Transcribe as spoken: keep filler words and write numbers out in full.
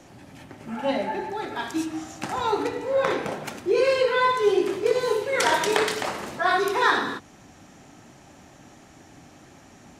Okay, good boy, Rocky. Oh, good boy. Yay, Rocky. Yay, here, Rocky. Rocky, come.